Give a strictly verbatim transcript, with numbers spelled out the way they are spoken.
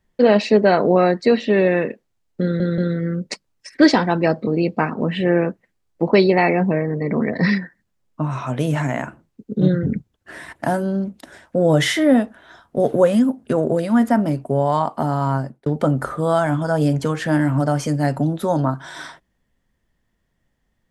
是的，是的，我就是嗯，思想上比较独立吧，我是不会依赖任何人的那种人。哇，好厉害呀！嗯嗯，我是我我因有我因为在美国呃读本科，然后到研究生，然后到现在工作嘛，